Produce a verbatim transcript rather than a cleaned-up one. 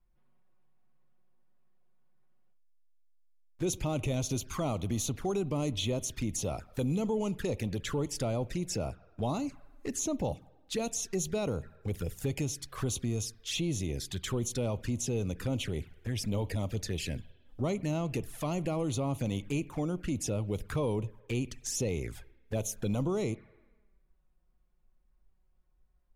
This podcast is proud to be supported by Jets Pizza, the number one pick in Detroit-style pizza. Why? It's simple. Jets is better. With the thickest, crispiest, cheesiest Detroit-style pizza in the country, there's no competition. Right now, get five dollars off any eight-corner pizza with code eight save. That's the number eight.